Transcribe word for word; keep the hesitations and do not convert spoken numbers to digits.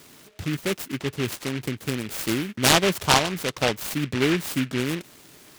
prefix equal to a string containing C. Now those columns are called C blue, C green,